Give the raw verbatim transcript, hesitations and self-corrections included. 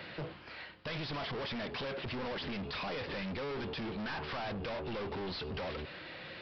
Thank you so much for watching that clip. If you want to watch the entire thing, go over to matt fradd dot locals dot